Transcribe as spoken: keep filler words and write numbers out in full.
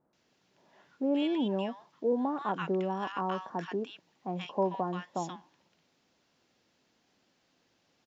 Lily Neo, Umar Abdullah Al Khatib and Koh Guan Song.